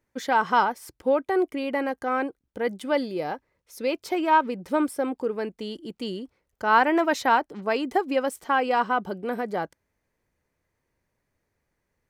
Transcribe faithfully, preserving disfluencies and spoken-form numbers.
पुरुषाः स्फोटनक्रीडनकान् प्रज्वल्य स्वेच्छया विध्वंसं कुर्वन्ति इति कारणवशात् वैध व्यवस्थायाः भग्नः जातः।